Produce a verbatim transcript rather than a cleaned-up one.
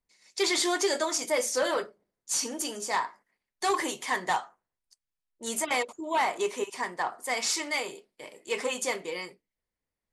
就是说这个东西在所有情景下都可以看到，你在户外也可以看到，在室内也也可以见别人